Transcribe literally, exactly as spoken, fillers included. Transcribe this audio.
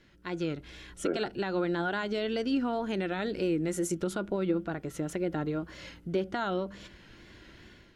ayer. Así sí. que la, la gobernadora ayer le dijo, general, eh, necesito su apoyo para que sea secretario de Estado.